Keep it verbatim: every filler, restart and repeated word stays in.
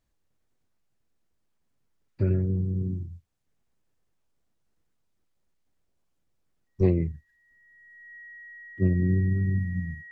음, 네. 음.